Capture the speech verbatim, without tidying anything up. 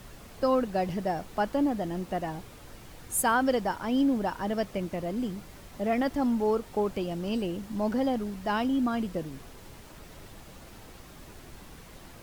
ಚಿತ್ತೋಡ್‌ಗಢದ ಪತನದ ನಂತರ ಸಾವಿರದ ಐನೂರ ಅರವತ್ತೆಂಟರಲ್ಲಿ ರಣಥಂಬೋರ್ ಕೋಟೆಯ ಮೇಲೆ ಮೊಘಲರು ದಾಳಿ ಮಾಡಿದರು.